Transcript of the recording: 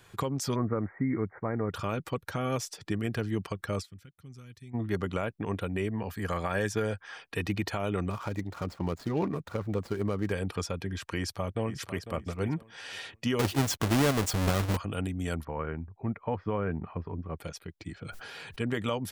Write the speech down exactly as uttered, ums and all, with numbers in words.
Willkommen zu unserem C O zwei Neutral Podcast, dem Interview-Podcast von Fett Consulting. Wir begleiten Unternehmen auf ihrer Reise der digitalen und nachhaltigen Transformation und treffen dazu immer wieder interessante Gesprächspartner und Gesprächspartnerinnen, die euch inspirieren und zum Nachmachen animieren wollen und auch sollen aus unserer Perspektive. Denn wir glauben